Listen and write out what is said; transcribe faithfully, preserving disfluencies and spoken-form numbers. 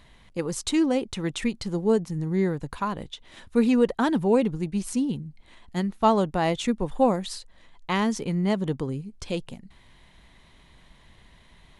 It was too late to retreat to the woods in the rear of the cottage, for he would unavoidably be seen, and, followed by a troop of horse, as inevitably taken.